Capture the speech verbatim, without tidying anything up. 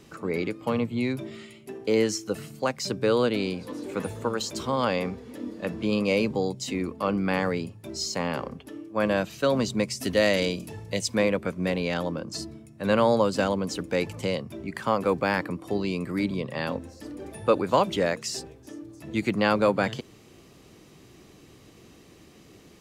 creative point of view is the flexibility for the first time of being able to unmarry sound. When a film is mixed today, it's made up of many elements, and then all those elements are baked in. You can't go back and pull the ingredient out. But with objects, you could now go back in